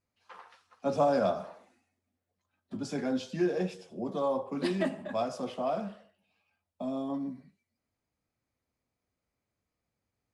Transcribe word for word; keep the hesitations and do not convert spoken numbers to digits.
Natalia, du bist ja ganz stilecht, roter Pulli, weißer Schal. Ähm,